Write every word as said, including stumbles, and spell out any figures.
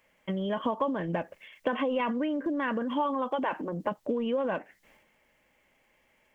อันนี้แล้วเขาก็เหมือนแบบจะพยายามวิ่งขึ้นมาบนห้องแล้วก็แบบเหมือนตะกุยว่าแบบ